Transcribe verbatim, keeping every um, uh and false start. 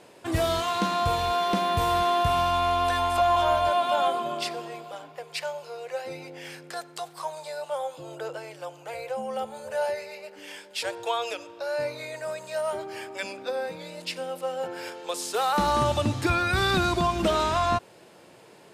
Trải qua ngần ấy nỗi nhớ, ngần ấy chờ vờ mà sao vẫn cứ buông đau.